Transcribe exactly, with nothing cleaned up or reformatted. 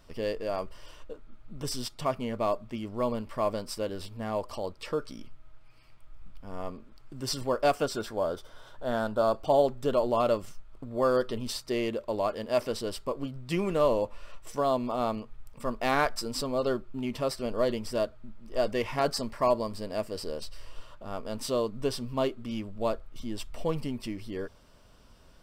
Okay, um, this is talking about the Roman province that is now called Turkey. Um, this is where Ephesus was, and uh, Paul did a lot of work, and he stayed a lot in Ephesus. But we do know from um, from Acts and some other New Testament writings that uh, they had some problems in Ephesus, um, and so this might be what he is pointing to here.